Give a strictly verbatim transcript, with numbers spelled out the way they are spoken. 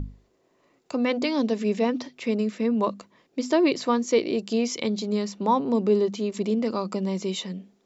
Commenting on the revamped training framework, Mister Ritzwan said it gives engineers more mobility within the organisation.